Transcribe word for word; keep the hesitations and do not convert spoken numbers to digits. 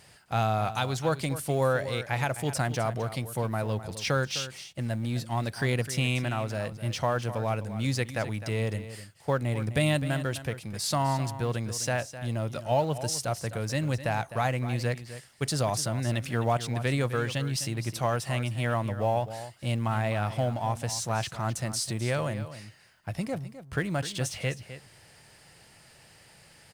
Uh, I was working for, a, I had a full-time job working for my local church in the mus on the creative team, and I was at, in charge of a lot of the music that we did, and coordinating the band members, picking the songs, building the set, you know, the, all of the stuff that goes in with that, writing music, which is awesome. And if you're watching the video version, you see the guitars hanging here on the wall in my uh, home office slash content studio, and I think I've pretty much just hit